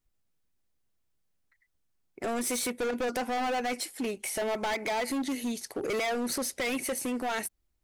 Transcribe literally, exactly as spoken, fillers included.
Eu assisti pela plataforma da Netflix, é uma bagagem de risco. Ele é um suspense assim com ação